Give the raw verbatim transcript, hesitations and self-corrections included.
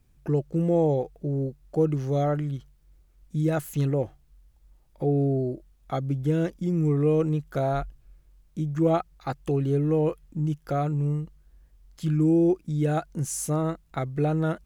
Klokumo u Cote d'Ivoire i afian lo, ou Abidjan i ŋuro lo nika i jua atolier lo nika nu kilo ya nsan ablana